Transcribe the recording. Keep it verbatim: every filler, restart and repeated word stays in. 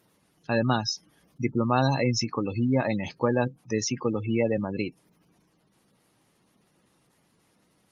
Además, diplomada en Psicología en la Escuela de Psicología de Madrid.